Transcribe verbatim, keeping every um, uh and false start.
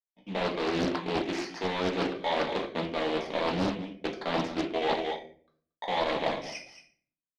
Barbaric will destroy that part of Mandala's army that comes before caravans.